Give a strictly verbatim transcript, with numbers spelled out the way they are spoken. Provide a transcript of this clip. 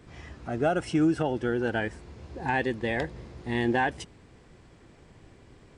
I've got a fuse holder that I've added there, and that